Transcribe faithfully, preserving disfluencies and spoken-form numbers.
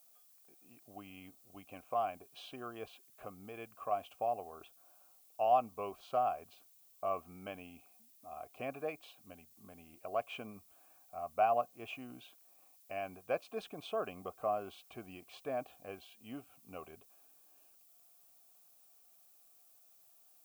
we we can find serious, committed Christ followers on both sides of many uh, candidates, many many election uh, ballot issues, and that's disconcerting because to the extent, as you've noted,